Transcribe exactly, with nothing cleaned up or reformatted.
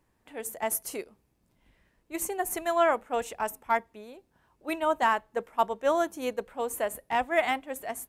enters S two. Using a similar approach as part B, we know that the probability the process ever enters S